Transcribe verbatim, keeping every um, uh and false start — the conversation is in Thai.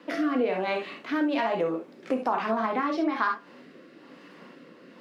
ค่ะเดี๋ยวยังไงถ้ามีอะไรเดี๋ยวติดต่อทางไลน์ได้ใช่ไหมคะ